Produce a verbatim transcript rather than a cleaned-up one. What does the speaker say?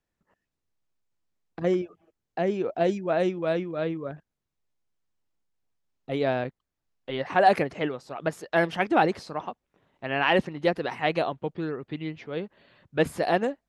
ايوه ايوه ايوه ايوه ايوه ايوه. هي هي الحلقه كانت حلوه الصراحه، بس انا مش هكدب عليك الصراحه. يعني انا عارف ان دي هتبقى حاجه unpopular opinion شويه، بس انا